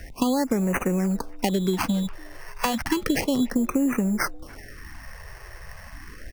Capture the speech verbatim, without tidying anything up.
However, Mister Link, added Lucian, I have come to certain conclusions.